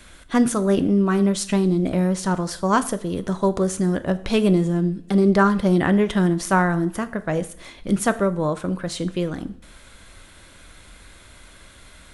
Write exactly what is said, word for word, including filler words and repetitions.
Hence a latent minor strain in Aristotle's philosophy, the hopeless note of paganism, and in Dante an undertone of sorrow and sacrifice, inseparable from Christian feeling.